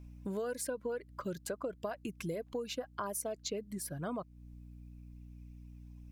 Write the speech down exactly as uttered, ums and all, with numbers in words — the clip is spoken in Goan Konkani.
वर्सभर खर्च करपा इतले पयशे आसातशे दिसना म्हाका.